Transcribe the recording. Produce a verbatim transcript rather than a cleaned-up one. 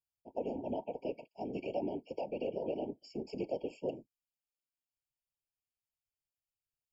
Napoleon Bonapartek handik eraman eta bere logelan zintzilikatu zuen.